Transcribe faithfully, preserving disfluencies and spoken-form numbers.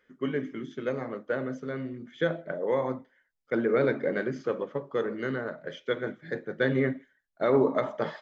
كل الفلوس اللي أنا عملتها مثلًا في شقة وأقعد. خلّي بالك أنا لسه بافكّر إن أنا أشتغل في حتّة تانية أو أفتح